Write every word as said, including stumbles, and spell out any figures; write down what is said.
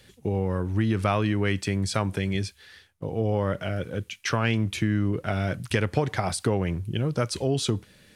or reevaluating something is, or uh, uh, trying to uh, get a podcast going. You know, that's also